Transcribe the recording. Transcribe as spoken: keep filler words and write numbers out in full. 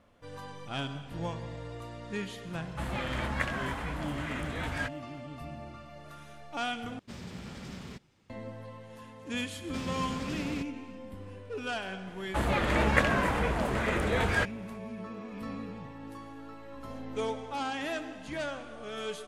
and walk this land with me, and this lonely land with me, though I am just